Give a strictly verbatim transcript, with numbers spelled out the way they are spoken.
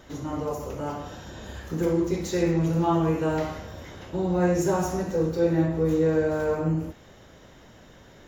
Zna dosta da, da utiče i možda malo i da ovaj, zasmeta u toj nekoj